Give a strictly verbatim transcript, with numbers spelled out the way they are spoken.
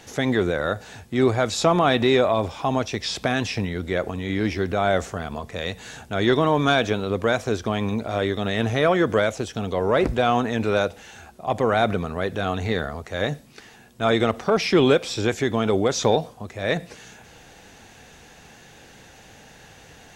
finger there, you have some idea of how much expansion you get when you use your diaphragm, okay? Now you're going to imagine that the breath is going, uh, you're going to inhale your breath, it's going to go right down into that upper abdomen, right down here, okay? Now you're going to purse your lips as if you're going to whistle, okay?